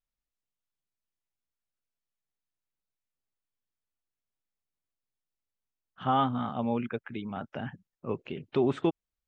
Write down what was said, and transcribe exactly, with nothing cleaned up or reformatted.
हाँ हाँ, अमूल का क्रीम आता है। ओके, तो उसको